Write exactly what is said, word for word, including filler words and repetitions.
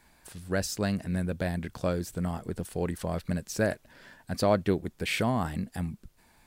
for wrestling, and then the band would close the night with a forty-five minute set. And so I'd do it with The Shine, and